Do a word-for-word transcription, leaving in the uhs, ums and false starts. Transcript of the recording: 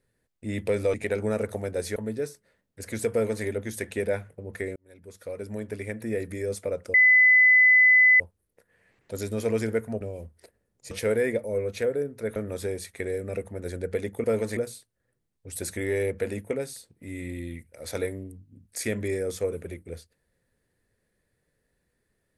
Y pues lo si quiere alguna recomendación, Millas, es que usted puede conseguir lo que usted quiera, como que el buscador es muy inteligente y hay videos para todo. Entonces no solo sirve como no, si chévere, diga- o lo chévere, entre, no sé, si quiere una recomendación de película, puede conseguirlas. Usted escribe películas y salen cien videos sobre películas.